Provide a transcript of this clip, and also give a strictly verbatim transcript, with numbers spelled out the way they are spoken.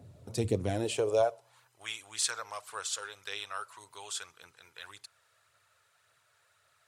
take advantage of that. We we set them up for a certain day, and our crew goes and and, and, and